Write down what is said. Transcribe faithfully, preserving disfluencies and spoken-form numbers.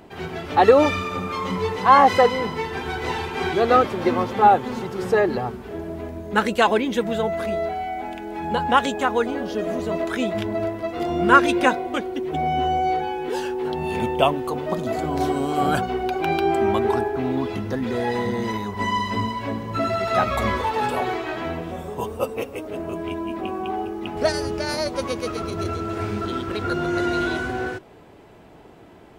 Allô? Ah, salut! Non, non, tu me déranges pas, je suis tout seul, là. Marie-Caroline, je vous en prie. Ma Marie-Caroline, je vous en prie. Marie-Caroline. Il est encore prison, malgré tout est à l'air. Il est encore prison.